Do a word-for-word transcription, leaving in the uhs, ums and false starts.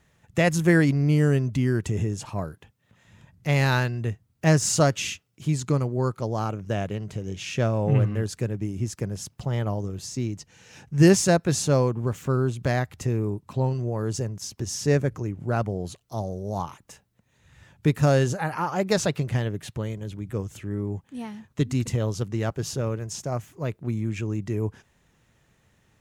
That's very near and dear to his heart. And as such, he's going to work a lot of that into this show, mm-hmm. and there's going to be, he's going to plant all those seeds. This episode refers back to Clone Wars and specifically Rebels a lot, because I, I guess I can kind of explain as we go through yeah. the details of the episode and stuff like we usually do.